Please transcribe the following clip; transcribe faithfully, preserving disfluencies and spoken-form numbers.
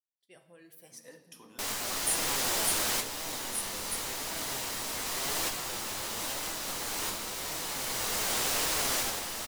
ved at holde fast. En eltunnel.